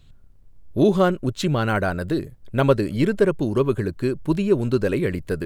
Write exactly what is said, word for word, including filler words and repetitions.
Wuhan உச்சி மாநாடானது நமது இருதரப்பு உறவுகளுக்கு புதிய உந்துதலை அளித்தது.